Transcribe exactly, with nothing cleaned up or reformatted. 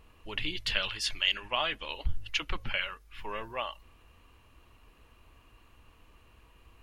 would he tell his main rival to prepare for a run.